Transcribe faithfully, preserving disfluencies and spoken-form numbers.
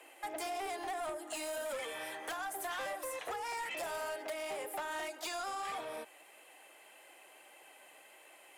I didn't know you. Lost times, where done they find you?